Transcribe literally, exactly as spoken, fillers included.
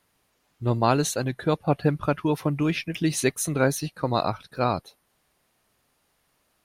Normal ist eine Körpertemperatur von durchschnittlich sechsunddreißig Komma acht Grad.